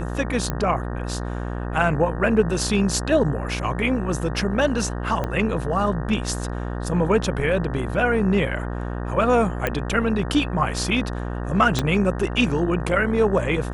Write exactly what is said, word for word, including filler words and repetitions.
thickest darkness, and what rendered the scene still more shocking was the tremendous howling of wild beasts, some of which appeared to be very near. However, I determined to keep my seat, imagining that the eagle would carry me away if